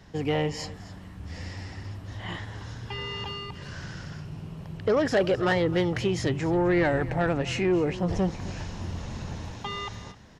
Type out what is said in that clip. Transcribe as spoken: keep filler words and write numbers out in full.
guys. It looks like it might have been a piece of jewelry or part of a shoe or something.